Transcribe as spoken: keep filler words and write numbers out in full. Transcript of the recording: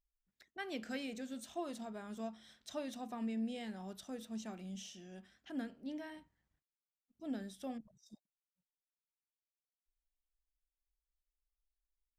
那你可以就是凑一凑，比方说凑一凑方便面，然后凑一凑小零食，他能应该不能送。